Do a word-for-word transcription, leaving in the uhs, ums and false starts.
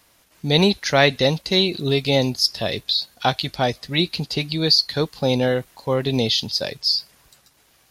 Many tridentate ligand types occupy three contiguous coplanar coordination sites.